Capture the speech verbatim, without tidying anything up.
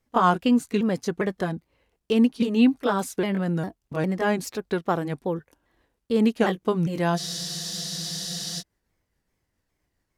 parking skill മെച്ചപ്പെടുത്താൻ എനിക്ക് ഇനിയും ക്ലാസ് വേണമെന്ന് വനിതാ ഇൻസ്ട്രക്ടർ പറഞ്ഞപ്പോൾ എനിക്ക് അൽപ്പം നിരാശ